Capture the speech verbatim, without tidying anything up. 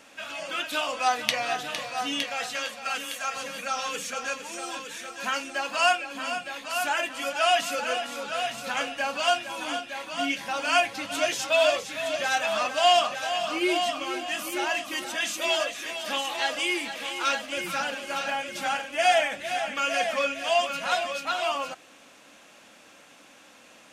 دو تا برگشت تیغش از بستم رها شده بود، تندوان بود سر جدا شده بود، تندوان بود بیخبر که چه شد، در هوا گیج مانده سر که چه شد، تا علی عزم سر زدن کرده ملک الموت هم